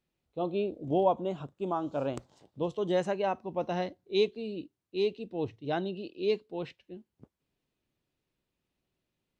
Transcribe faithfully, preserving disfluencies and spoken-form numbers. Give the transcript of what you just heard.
क्योंकि वो अपने हक की मांग कर रहे हैं। दोस्तों जैसा कि आपको पता है एक ही एक ही पोस्ट यानी कि एक पोस्ट